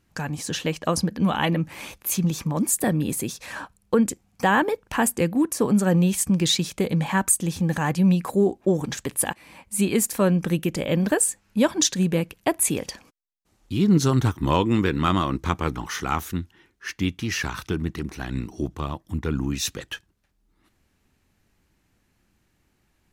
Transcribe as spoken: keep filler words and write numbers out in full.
gar nicht so schlecht aus mit nur einem, ziemlich monstermäßig. Und damit passt er gut zu unserer nächsten Geschichte im herbstlichen Radiomikro Ohrenspitzer. Sie ist von Brigitte Endres, Jochen Striebeck erzählt. Jeden Sonntagmorgen, wenn Mama und Papa noch schlafen, steht die Schachtel mit dem kleinen Opa unter Louis' Bett.